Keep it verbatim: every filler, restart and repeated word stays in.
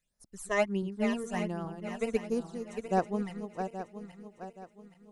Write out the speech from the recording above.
Beside me, dreams I know, and vindication to that woman, that woman, that woman.